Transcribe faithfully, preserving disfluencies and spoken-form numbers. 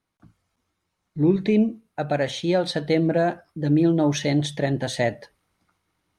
L'últim apareixia el setembre de mil nou-cents trenta-set.